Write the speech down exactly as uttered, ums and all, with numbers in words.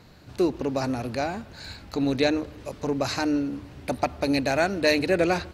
Itu perubahan harga, kemudian perubahan tempat pengedaran, dan yang ketiga adalah